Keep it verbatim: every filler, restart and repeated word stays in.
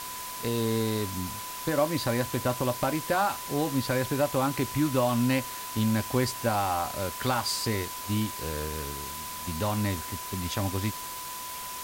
eh, però mi sarei aspettato la parità, o mi sarei aspettato anche più donne in questa eh, classe di, eh, di donne, diciamo così,